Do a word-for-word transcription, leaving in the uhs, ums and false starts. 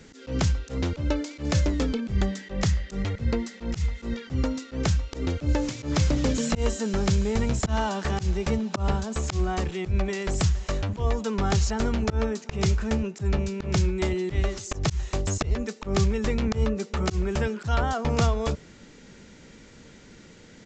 Сезімің менің саған деген басылар емес. Болды ма жаным өткен күндің елес. Сенді көңілдің, менді көңілдің қалауы.